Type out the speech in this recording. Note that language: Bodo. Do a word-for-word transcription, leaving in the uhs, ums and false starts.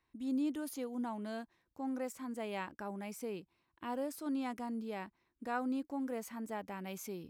बिनि दसे उनावनो कंग्रेस हान्जाया गावनायसै आरो सनिया गान्धिआ गावनि कंग्रेस हान्जा दानायसै।